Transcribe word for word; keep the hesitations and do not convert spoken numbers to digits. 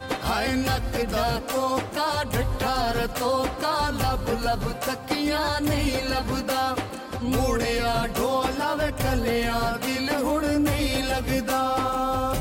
हाय नक दा कोका डठार तोका लब लब तकिया नहीं लभदा मुड़िया ढोला वे कलिया दिल हुण नहीं लगदा।